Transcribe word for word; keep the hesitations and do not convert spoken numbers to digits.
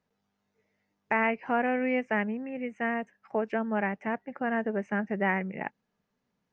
برگ‌ها را روی زمین می‌ریزد، خود را مرتب می‌کند و به سمت در می‌رود.